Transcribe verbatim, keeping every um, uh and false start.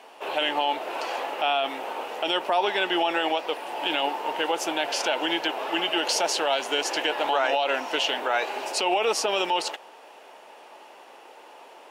heading home. Um, and they're probably going to be wondering what the, you know, okay, what's the next step? We need to we need to accessorize this to get them on right. the water and fishing. Right. So what are some of the most